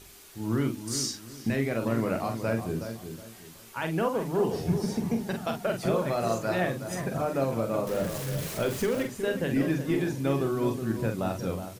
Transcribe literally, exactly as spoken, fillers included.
Roots. Now you got to learn what offsides is. I know the rules. I know about all that. I know about all that. Uh, to an extent, I know. You just you just know the rules through Ted Lasso.